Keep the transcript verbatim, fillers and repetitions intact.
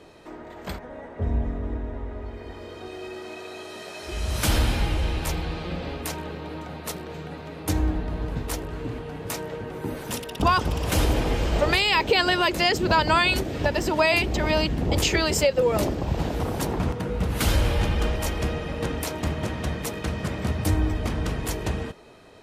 Well, for me, I can't live like this without knowing that there's a way to really and truly save the world.